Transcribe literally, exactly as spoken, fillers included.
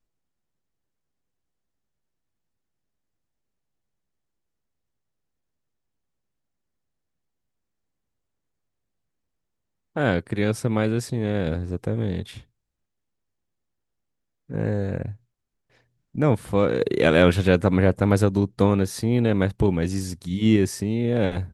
É, criança mais assim, é, exatamente. É. Não, fo- ela, ela já, já tá, já tá mais adultona assim, né? Mas, pô, mais esguia, assim, é.